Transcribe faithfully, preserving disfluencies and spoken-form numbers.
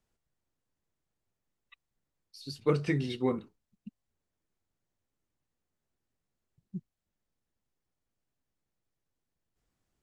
سبورتنج لشبونه.